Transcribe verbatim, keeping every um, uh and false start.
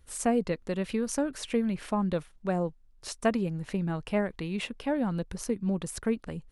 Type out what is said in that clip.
say, Dick, that if you are so extremely fond of, well, studying the female character, you should carry on the pursuit more discreetly.